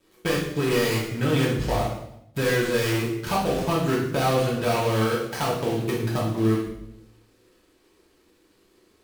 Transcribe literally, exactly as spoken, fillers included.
basically a million plus. There's a couple hundred thousand dollar household income group